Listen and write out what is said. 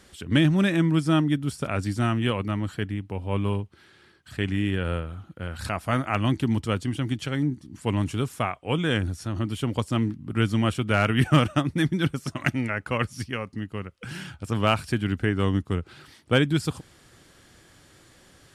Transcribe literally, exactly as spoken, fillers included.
مهمون امروزم یه دوست عزیزم، یه آدم خیلی باحال و خیلی خفن. الان که متوجه میشم که چقدر این فلان شده فعاله، اصلا من داشتم می‌خواستم رزومه‌شو در بیارم، نمیدونستم اینقدر کار زیاد میکنه، اصلا وقت چجوری پیدا میکنه. ولی دوست خ...